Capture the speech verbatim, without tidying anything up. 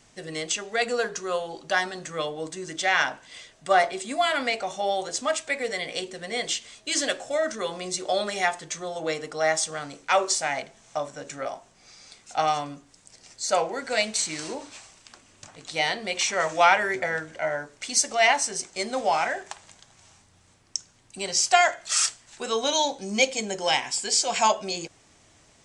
of an inch. A regular drill, diamond drill, will do the job. But if you want to make a hole that's much bigger than an eighth of an inch, using a core drill means you only have to drill away the glass around the outside of the drill. Um, so we're going to, again, make sure our water, our, our piece of glass is in the water. I'm going to start with a little nick in the glass. This will help me